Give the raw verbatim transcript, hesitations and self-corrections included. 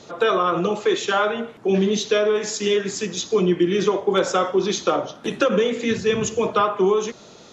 Até lá não fecharem com o Ministério, aí sim ele se disponibiliza a conversar com os estados. E também fizemos contato hoje